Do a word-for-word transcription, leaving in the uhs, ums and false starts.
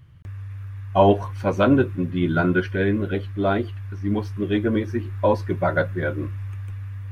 Auch versandeten die Landestellen recht leicht, sie mussten regelmäßig ausgebaggert werden.